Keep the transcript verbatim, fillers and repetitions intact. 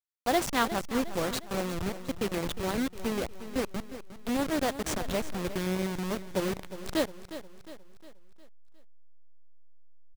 Let us now have recourse to the limit to figures one, two, and three, in order that the subject may be more fully understood.